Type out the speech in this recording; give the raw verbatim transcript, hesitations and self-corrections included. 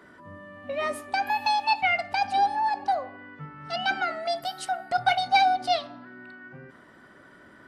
રસ્તામાં એને રડતા જોયું હતું. એના મમ્મીથી છૂટું પડી ગયું છે.